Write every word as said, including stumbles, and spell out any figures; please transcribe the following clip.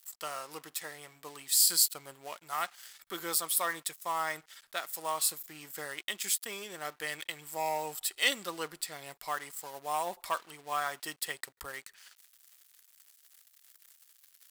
the libertarian belief system and whatnot, because I'm starting to find that philosophy very interesting, and I've been involved in the Libertarian Party for a while, partly why I did take a break.